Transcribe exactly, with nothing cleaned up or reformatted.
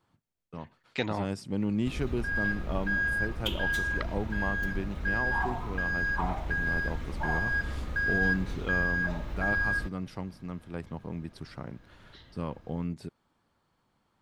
So. Genau. Das heißt, wenn du Nische bist, dann ähm, fällt halt auch das Augenmerk ein wenig mehr auf dich oder halt dementsprechend halt auch das Gehör. Und ähm, da hast du dann Chancen, dann vielleicht noch irgendwie zu scheinen. So, und